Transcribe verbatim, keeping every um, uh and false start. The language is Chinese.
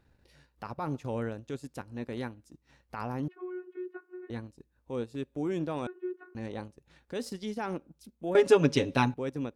打棒球的人就是长那个样子，打篮球的人就是长那个样子，或者是不运动的人那个样子。可是实际上不会这么简单，不会这么